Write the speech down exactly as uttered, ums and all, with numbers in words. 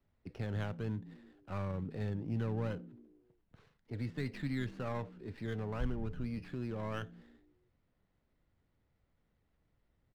It can happen. Um, and you know what? If you stay true to yourself, if you're in alignment with who you truly are,